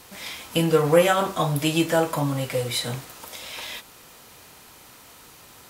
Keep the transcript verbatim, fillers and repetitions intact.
in the realm of digital communication.